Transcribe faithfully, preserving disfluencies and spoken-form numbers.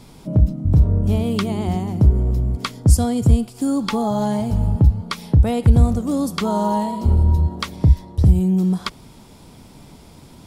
Yeah, yeah. So you think you good, boy, breaking all the rules, boy, playing with my